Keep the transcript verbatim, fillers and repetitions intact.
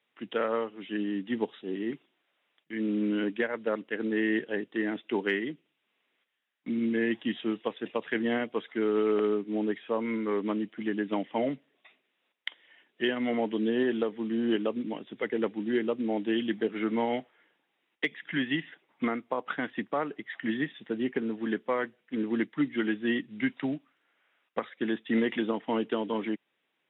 Plus tard, j'ai divorcé. Une garde alternée a été instaurée, mais qui se passait pas très bien parce que mon ex-femme manipulait les enfants. Et à un moment donné, elle a voulu, elle a, c'est pas qu'elle a voulu, elle a demandé l'hébergement exclusif, même pas principal, exclusif, c'est-à-dire qu'elle ne voulait pas, qu'elle ne voulait plus que je les ai du tout parce qu'elle estimait que les enfants étaient en danger.